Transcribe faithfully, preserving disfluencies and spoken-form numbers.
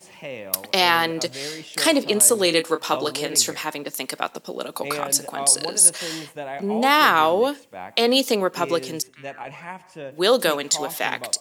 and kind of insulated Republicans from having to think about the political and, consequences. Uh, now, anything Republicans will go into effect